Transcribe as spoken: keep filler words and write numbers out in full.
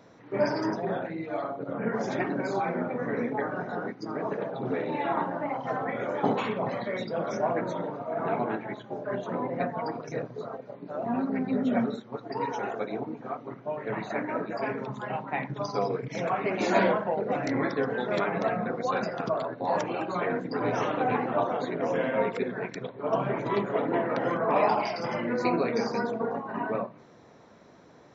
Elementary school, so he had three kids. And he chose, wasn't he chose, but he only got one every second weekend. So he went there full time, and there was a law upstairs where they could live in house, you know, they could, they could, it seemed like a sensible, well,